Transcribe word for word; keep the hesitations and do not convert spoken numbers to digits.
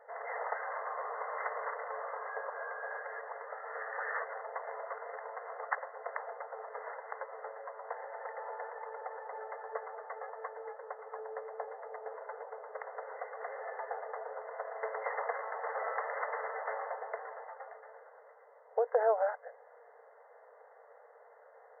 What the hell happened?